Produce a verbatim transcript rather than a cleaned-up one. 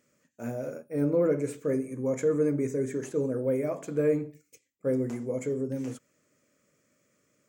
Uh, and Lord, I just pray that you'd watch over them, be with those who are still on their way out today. Pray, Lord, you'd watch over them as well.